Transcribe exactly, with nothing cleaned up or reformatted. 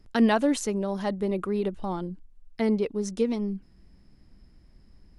Another signal had been agreed upon, and it was given.